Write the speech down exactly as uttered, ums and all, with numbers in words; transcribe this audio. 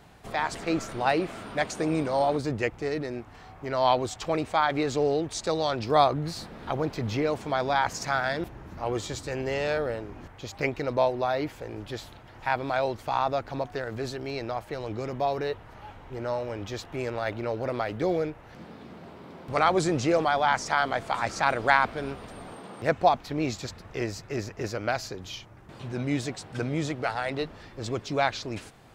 Fast-paced life. Next thing you know, I was addicted, and you know, I was twenty-five years old, still on drugs. I went to jail for my last time. I was just in there and just thinking about life, and just having my old father come up there and visit me and not feeling good about it, you know, and just being like, you know, what am I doing? When I was in jail my last time, I, I started rapping. Hip-hop to me is just is, is, is a message. The music's, the music behind it is what you actually